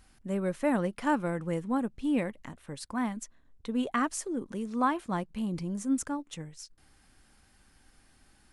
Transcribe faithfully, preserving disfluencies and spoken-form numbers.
They were fairly covered with what appeared, at first glance, to be absolutely lifelike paintings and sculptures.